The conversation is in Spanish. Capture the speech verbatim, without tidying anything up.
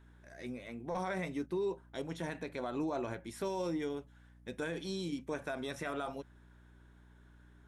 En, en, vos sabés, en YouTube hay mucha gente que evalúa los episodios, entonces, y pues también se habla mucho